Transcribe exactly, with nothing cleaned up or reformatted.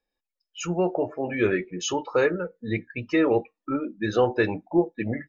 Souvent confondus avec les sauterelles, les criquets ont eux des antennes courtes et multiples.